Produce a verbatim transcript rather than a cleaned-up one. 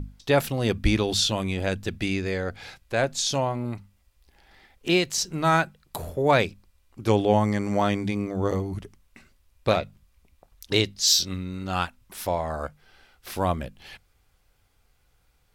definitely a Beatles song, You Had to Be There. That song, it's not quite The Long and Winding Road, but it's not far from it.